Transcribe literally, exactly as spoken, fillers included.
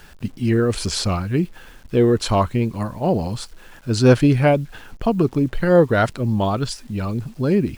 the ear of society, they were talking, or almost, as if he had publicly paragraphed a modest young lady.